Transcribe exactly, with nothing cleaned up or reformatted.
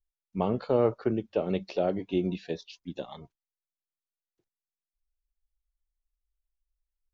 Manka kündigte eine Klage gegen die Festspiele an.